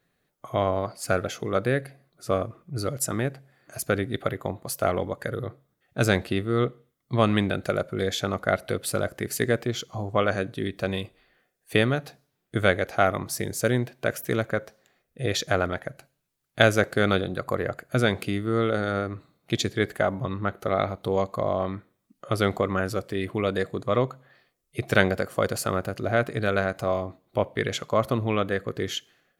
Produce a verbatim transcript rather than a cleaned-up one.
a szerves hulladék, ez a zöld szemét, ez pedig ipari komposztálóba kerül. Ezen kívül van minden településen akár több szelektív sziget is, ahova lehet gyűjteni fémet, üveget három szín szerint, textileket és elemeket. Ezek nagyon gyakoriak. Ezen kívül kicsit ritkábban megtalálhatóak a, az önkormányzati hulladékudvarok. Itt rengeteg fajta szemetet lehet, ide lehet a papír és a karton hulladékot is,